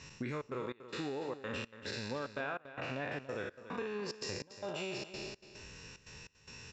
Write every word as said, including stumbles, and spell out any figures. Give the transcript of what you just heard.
We hope it'll be a tool where engineers can learn about and connect with other companies, technologies,